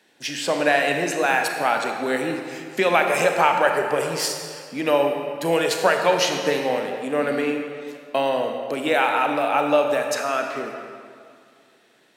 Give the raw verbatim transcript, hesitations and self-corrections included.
some of that in his last project where he feel like a hip hop record, but he's, you know, doing his Frank Ocean thing on it. You know what I mean? Um, but yeah, I, I, lo- I love that time period.